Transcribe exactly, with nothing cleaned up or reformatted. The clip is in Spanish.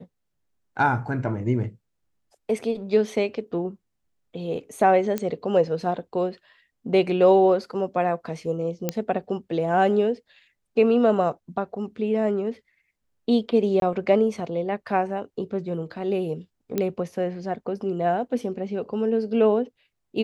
Ah, cuéntame, dime. Es que yo sé que tú eh, sabes hacer como esos arcos de globos, como para ocasiones, no sé, para cumpleaños, que mi mamá va a cumplir años y quería organizarle la casa y pues yo nunca le, le he puesto de esos arcos ni nada, pues siempre ha sido como los globos.